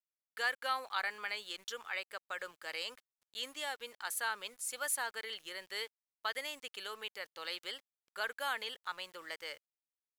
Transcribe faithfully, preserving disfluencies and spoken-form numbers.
கர்காவ் அரண்மனை என்றும் அழைக்கப்படும் கரேங், இந்தியாவின் அசாமின் சிவசாகரில் இருந்து பதினைந்து கிலோமீட்டர் தொலைவில் கர்கானில் அமைந்துள்ளது.